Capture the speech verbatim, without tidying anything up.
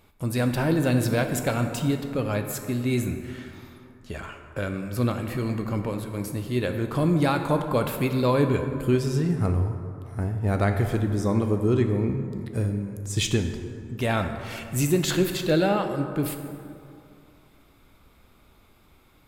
Und Sie haben Teile seines Werkes garantiert bereits gelesen. Ja, ähm, so eine Einführung bekommt bei uns übrigens nicht jeder. Willkommen, Jakob Gottfried Leube. Grüße Sie, hallo. Hi. Ja, danke für die besondere Würdigung. Ähm, sie stimmt. Gern. Sie sind Schriftsteller und bef-